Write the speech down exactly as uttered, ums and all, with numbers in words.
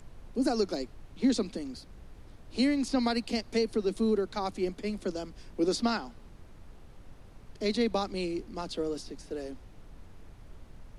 What does that look like? Here's some things. Hearing somebody can't pay for the food or coffee and paying for them with a smile. A J bought me mozzarella sticks today.